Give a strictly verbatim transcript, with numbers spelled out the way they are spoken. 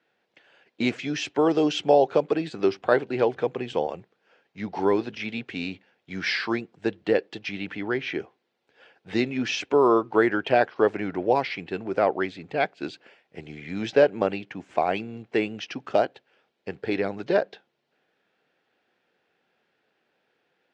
If you spur those small companies and those privately held companies on, you grow the G D P, you shrink the debt to G D P ratio. Then you spur greater tax revenue to Washington without raising taxes, and you use that money to find things to cut and pay down the debt.